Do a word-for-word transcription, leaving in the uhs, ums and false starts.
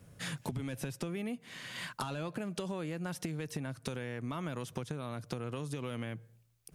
kúpime cestoviny, ale okrem toho jedna z tých vecí, na ktoré máme rozpočet a na ktoré rozdeľujeme